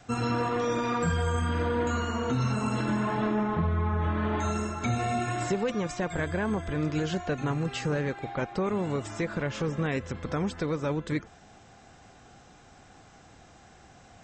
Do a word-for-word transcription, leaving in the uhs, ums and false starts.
Сегодня вся программа принадлежит одному человеку, которого вы все хорошо знаете, потому что его зовут Виктор.